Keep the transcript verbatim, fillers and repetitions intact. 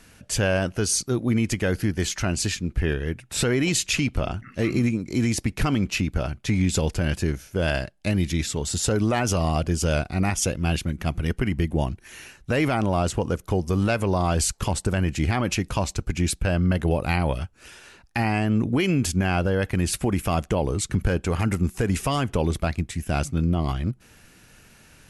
Uh, there's, uh, we need to go through this transition period. So it is cheaper. It, it is becoming cheaper to use alternative uh, energy sources. So Lazard is a, an asset management company, a pretty big one. They've analysed what they've called the levelized cost of energy, how much it costs to produce per megawatt hour. And wind now, they reckon, is forty-five dollars compared to one hundred thirty-five dollars back in two thousand nine.